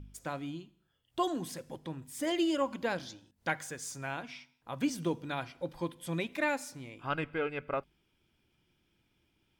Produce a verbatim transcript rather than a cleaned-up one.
staví, tomu se potom celý rok daří. Tak se snaž a vyzdob náš obchod co nejkrásněji. Hany pilně pracuje.